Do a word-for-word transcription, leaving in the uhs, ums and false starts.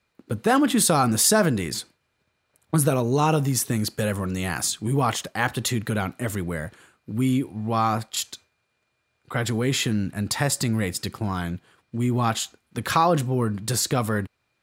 But then what you saw in the seventies was that a lot of these things bit everyone in the ass. We watched aptitude go down everywhere. We watched graduation and testing rates decline. We watched the College Board discovered